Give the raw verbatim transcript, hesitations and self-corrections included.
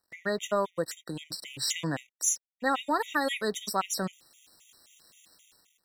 Rachel with the Now, I want to highlight Rachel's last one.